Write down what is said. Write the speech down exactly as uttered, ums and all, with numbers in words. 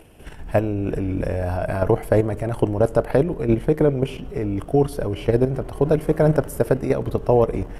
هل هروح في اي مكان اخد مرتب حلو؟ الفكره مش الكورس او الشهاده اللي انت بتاخدها، الفكره انت بتستفاد ايه او بتتطور ايه.